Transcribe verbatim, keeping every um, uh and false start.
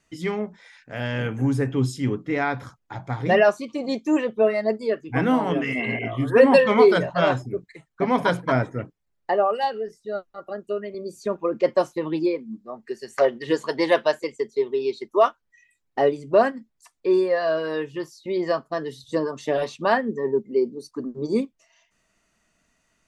télévision, euh, vous êtes aussi au théâtre à Paris. Mais alors, si tu dis tout, je n'ai plus rien à dire. Tu ah non, mais alors, justement, comment ça se passe alors, Comment ça se passe Alors là, je suis en train de tourner l'émission pour le quatorze février, donc ce sera, je serai déjà passé le sept février chez toi, à Lisbonne, et euh, je suis en train de, je suis donc chez Reichmann, le, les douze coups de midi,